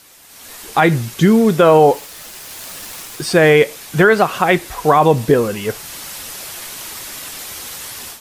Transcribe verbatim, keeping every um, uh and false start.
I do, though, say there is a high probability, if